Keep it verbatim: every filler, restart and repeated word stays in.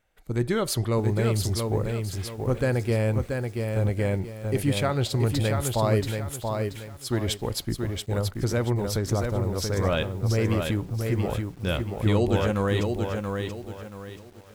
But they do have some global names in sport. Names in sport. But then again, but then again, then again, then if you challenge someone to name five, name five Swedish sports people, you know, because everyone will say Zlatan and they'll say right. Maybe a few, maybe a few, the older generation, older generation.